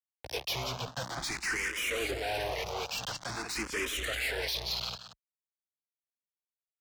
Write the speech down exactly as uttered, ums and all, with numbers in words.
The key dependency trees show the manner in which dependency-based structures